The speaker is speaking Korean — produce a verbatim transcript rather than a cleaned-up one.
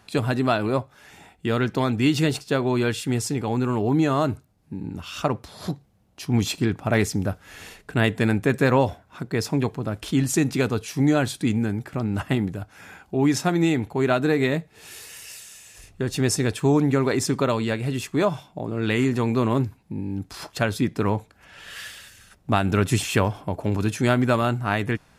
걱정하지 말고요. 열흘 동안 네 시간씩 자고 열심히 했으니까 오늘은 오면 음, 하루 푹 주무시길 바라겠습니다. 그 나이 때는 때때로 학교의 성적보다 키 일 센티미터가 더 중요할 수도 있는 그런 나이입니다. 오이삼이 님, 고일 아들에게 열심히 했으니까 좋은 결과 있을 거라고 이야기해 주시고요. 오늘 내일 정도는 음, 푹 잘 수 있도록 만들어 주십시오. 어, 공부도 중요합니다만 아이들